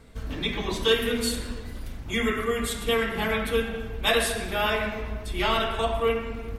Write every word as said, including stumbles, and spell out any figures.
Nicola Stevens, new recruits Karen Harrington, Madison Gay, Tiana Cochran,